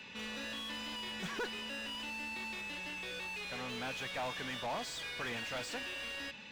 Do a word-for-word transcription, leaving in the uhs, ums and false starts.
Kind of magic alchemy boss. Pretty interesting.